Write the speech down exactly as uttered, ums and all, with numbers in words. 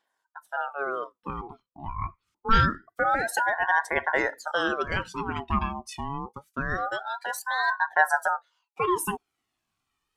We're actually going to get into the third interest because it's a pretty simple